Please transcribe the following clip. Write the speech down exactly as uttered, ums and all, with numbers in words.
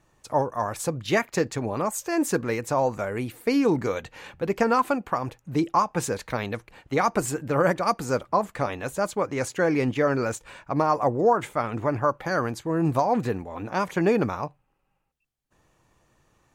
or are subjected to one. Ostensibly, it's all very feel-good, but it can often prompt the opposite kind of, the opposite, the direct opposite of kindness. That's what the Australian journalist Amal Award found when her parents were involved in one. Afternoon, Amal.